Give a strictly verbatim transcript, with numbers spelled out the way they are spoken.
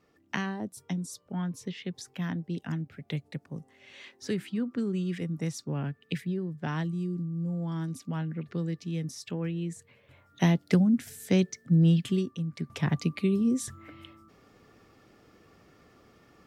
ads and sponsorships can be unpredictable. So if you believe in this work, if you value nuance, vulnerability, and stories that don't fit neatly into categories,